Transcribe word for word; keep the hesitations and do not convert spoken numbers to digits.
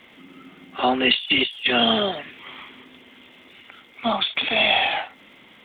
All this is John. Most fair.